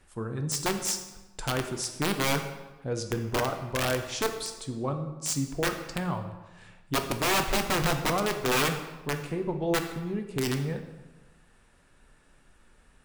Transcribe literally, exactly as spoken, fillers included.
For instance, typhus fever has been brought by ships to one seaport town, yet the very people who brought it there were capable of communicating it